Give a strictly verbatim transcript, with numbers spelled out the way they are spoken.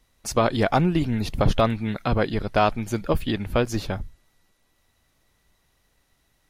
Zwar Ihr Anliegen nicht verstanden, aber Ihre Daten sind auf jeden Fall sicher.